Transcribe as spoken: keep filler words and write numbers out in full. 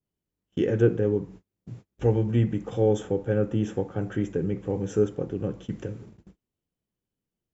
He added there will probably be calls for penalties for countries that make promises but do not keep them